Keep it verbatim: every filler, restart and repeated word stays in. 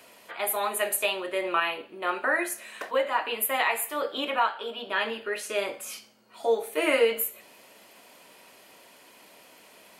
as long as I'm staying within my numbers. With that being said, I still eat about eighty to ninety percent whole foods.